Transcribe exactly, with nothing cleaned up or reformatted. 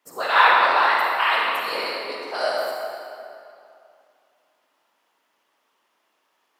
what I realized I did because